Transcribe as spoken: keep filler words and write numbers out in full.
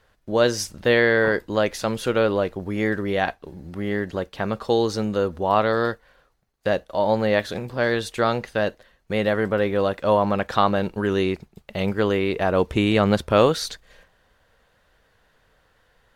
Was there like some sort of like weird react weird like chemicals in the water that only X-Wing players drunk that made everybody go like, oh, I'm gonna comment really angrily at O P on this post?